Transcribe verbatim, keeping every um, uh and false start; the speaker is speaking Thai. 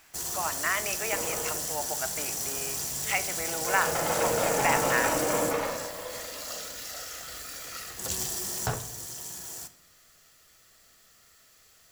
ก่อนหน้านี้ก็ยังเห็นทำตัวปกติดีใครจะไปรู้ล่ะผมคิดแบบนั้น